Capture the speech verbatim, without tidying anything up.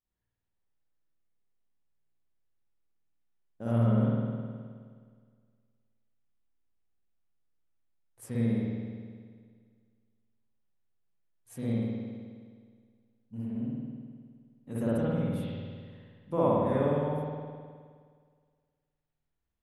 Exatamente. Bom, eu